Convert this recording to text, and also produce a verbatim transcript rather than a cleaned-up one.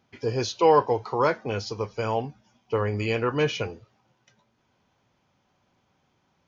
the historical correctness of the film during the intermission.